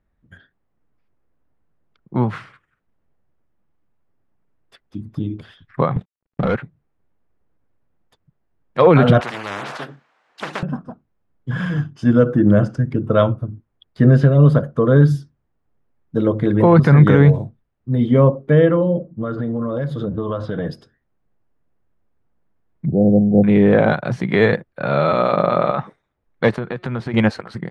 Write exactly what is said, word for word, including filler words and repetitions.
Uf, Tic, tic. fue. A ver. Oh, le Ah, la- chute. Sí la atinaste, qué trampa. ¿Quiénes eran los actores de lo que el Oh, viento esta se nunca lo vi. llevó? Ni yo, pero no es ninguno de esos, entonces va a ser este. No tengo ni idea. Así que. ah, esto, esto no sé quiénes son, así que.